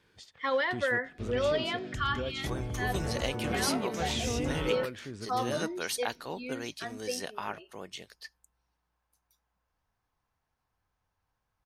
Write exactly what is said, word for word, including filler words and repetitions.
However, William Kahan For the accuracy of engineering, the developers are cooperating with the R project.